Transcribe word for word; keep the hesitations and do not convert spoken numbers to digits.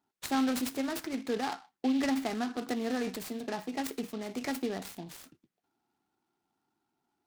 Segons el sistema d'escriptura, un grafema pot tenir realitzacions gràfiques i fonètiques diverses.